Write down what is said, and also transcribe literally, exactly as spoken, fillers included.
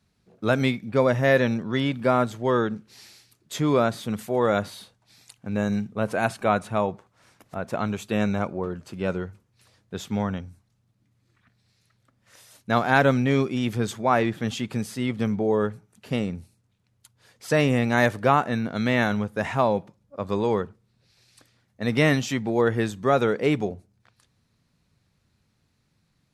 Let me go ahead and read God's word to us and for us, and then let's ask God's help uh, to understand that word together this morning. Now Adam knew Eve his wife, and she conceived and bore Cain, saying, I have gotten a man with the help of the Lord. And again she bore his brother Abel.